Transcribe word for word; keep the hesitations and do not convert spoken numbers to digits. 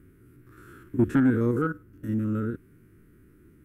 You turn it over and you'll let it